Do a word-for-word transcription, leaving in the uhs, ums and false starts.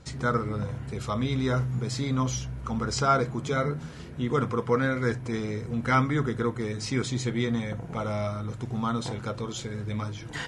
Visitar este, familia, vecinos, conversar, escuchar y bueno, proponer este, un cambio que creo que sí o sí se viene para los tucumanos el catorce de mayo.